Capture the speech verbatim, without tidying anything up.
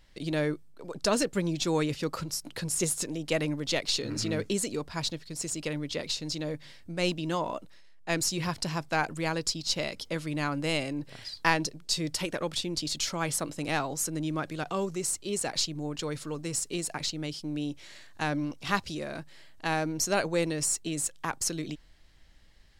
You know, does it bring you joy if you're cons- consistently getting rejections? Mm-hmm. You know, is it your passion if you're consistently getting rejections? You know, maybe not. Um, so you have to have that reality check every now and then, yes. and to take that opportunity to try something else. And then you might be like, oh, this is actually more joyful, or this is actually making me um, happier. Um, so that awareness is absolutely